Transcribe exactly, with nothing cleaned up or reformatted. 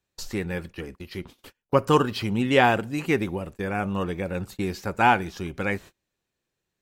energetici. quattordici miliardi che riguarderanno le garanzie statali sui prezzi